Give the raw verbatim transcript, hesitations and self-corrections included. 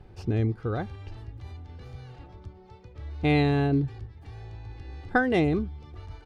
This name correct. And her name